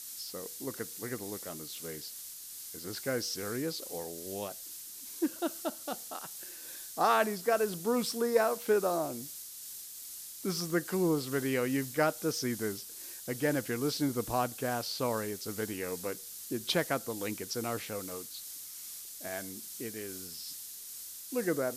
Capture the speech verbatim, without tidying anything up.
So look at look at the look on his face. Is this guy serious or what? Ah, and he's got his Bruce Lee outfit on. This is the coolest video. You've got to see this. Again, if you're listening to the podcast, sorry, it's a video, but check out the link. It's in our show notes. And it is, look at that